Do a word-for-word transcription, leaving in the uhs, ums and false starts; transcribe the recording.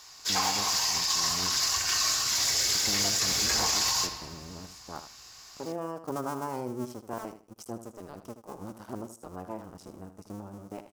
じゅうろくじゅうに、すみません、いっこつけてみました。これはこの名前にしたいきさつというのは結構また話すと長い話になってしまうので、